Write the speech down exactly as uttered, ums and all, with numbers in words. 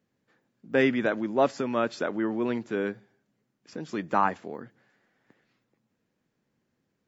baby that we love so much that we were willing to essentially die for.